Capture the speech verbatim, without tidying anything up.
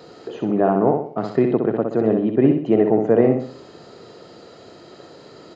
su Milano, ha scritto prefazioni a libri, tiene conferenze